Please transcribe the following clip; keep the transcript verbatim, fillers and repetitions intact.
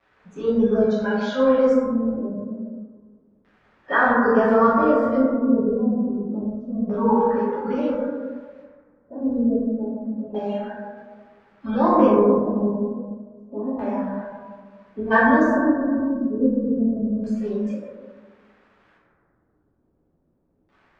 It's easy going to my shoulders. Там, где золотые звезды, робко и пугливо, там живет сказка королева. Много его старая, и в одной самой на свете.